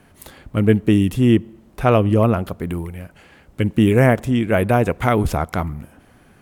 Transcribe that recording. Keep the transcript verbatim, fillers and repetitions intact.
มันเป็นปีที่ถ้าเราย้อนหลังกลับไปดูเนี่ยเป็นปีแรกที่รายได้จากภาคอุตสาหกรรม